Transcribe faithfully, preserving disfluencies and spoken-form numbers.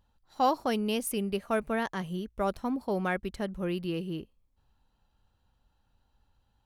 সসৈন্যে চীনদেশৰ পৰা আহি প্ৰথম সৌমাৰপীঠত ভৰি দিয়েহি